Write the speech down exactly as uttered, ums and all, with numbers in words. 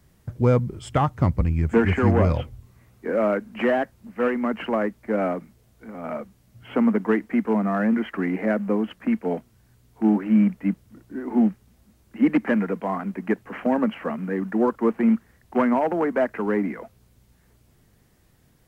Webb Stock Company, if, there if sure you will. Was. Uh, Jack, very much like uh, uh, some of the great people in our industry, had those people who he de who he depended upon to get performance from. They worked with him going all the way back to radio.